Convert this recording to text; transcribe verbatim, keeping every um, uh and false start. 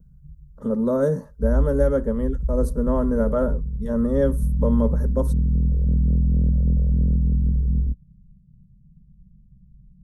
والله ده يعمل لعبة جميلة خلاص، بنقعد نلعبها يعني ايه لما بحب افصل.